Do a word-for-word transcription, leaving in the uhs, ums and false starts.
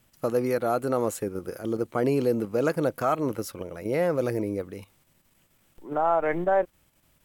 பதவியை ராஜினாமா செய்தது அல்லது பணியிலேருந்து விலகின காரணத்தை சொல்லுங்களேன். ஏன் விலகுனீங்க அப்படி? நான் ரெண்டாயிரத்தி